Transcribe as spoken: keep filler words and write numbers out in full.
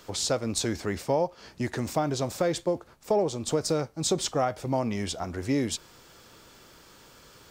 or seven two three four. You can find us on Facebook, follow us on Twitter and subscribe for more news and reviews.